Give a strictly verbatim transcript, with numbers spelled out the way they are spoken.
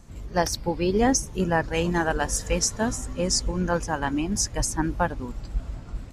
Les pubilles i la reina de les festes és un dels elements que s'han perdut.